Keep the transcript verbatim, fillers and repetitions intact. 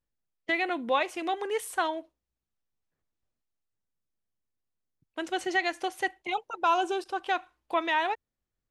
Chega no boy sem uma munição. Quando você já gastou setenta balas, eu estou aqui, ó, com a minha arma.